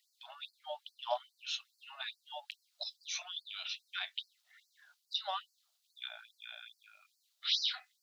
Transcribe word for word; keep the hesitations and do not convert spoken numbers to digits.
Bunu iyi olduğunu anlıyorsun. Sonra iyi olduğunu kokusunu yiyorsun belki. Ama e, e,